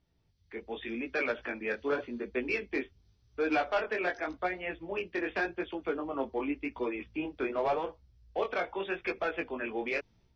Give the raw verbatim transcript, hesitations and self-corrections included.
que posibilita las candidaturas independientes. Entonces, la parte de la campaña es muy interesante, es un fenómeno político distinto, innovador. Otra cosa es que pase con el gobierno